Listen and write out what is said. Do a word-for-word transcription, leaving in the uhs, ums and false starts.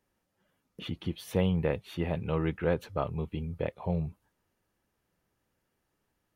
She keeps saying that she had no regrets about moving back home.